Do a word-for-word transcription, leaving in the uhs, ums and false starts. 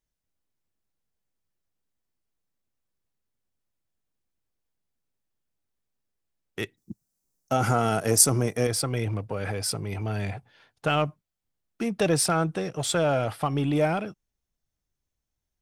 Eh, Ajá, eso, mi- esa misma, pues, esa misma es. Está interesante, o sea, familiar.